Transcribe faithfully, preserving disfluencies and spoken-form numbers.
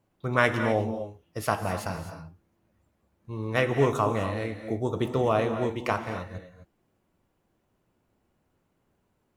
มึงมากี่โมงไอสัตว์บ่ายสามให้กูพูดกับเขาไงให้กูพูดกับพี่ตัวให้กูพูดกับพี่กั๊กไง